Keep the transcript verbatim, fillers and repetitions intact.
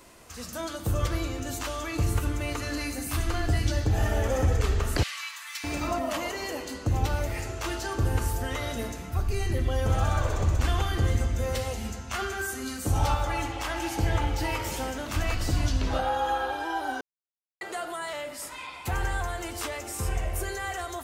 Just don't look for me in the story. It's the major leagues. I swing my dick like that. Oh, hit it at the park with your best friend and fucking in my heart. No one nigga petty. I'm not saying sorry. I'm just counting checks trying to make you know. Dug my eggs, count a hundred checks. Tonight I'm a